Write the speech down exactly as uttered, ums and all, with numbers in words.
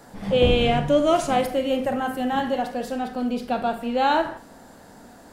eh, a todos a este Día Internacional de las Personas con Discapacidad.